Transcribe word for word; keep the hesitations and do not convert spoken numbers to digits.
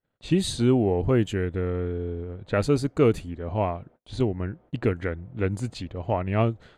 其实我会觉得，假设是个体的话，就是我们一个人人自己的话，你要